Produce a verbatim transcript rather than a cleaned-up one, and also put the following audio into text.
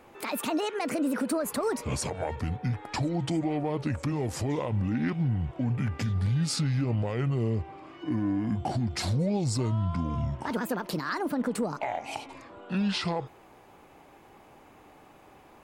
Da ist kein Leben mehr drin, diese Kultur ist tot. Ja, sag mal, bin ich tot oder was? Ich bin doch voll am Leben. Und ich genieße hier meine äh, Kultursendung. Ah, du hast überhaupt keine Ahnung von Kultur. Ach, ich hab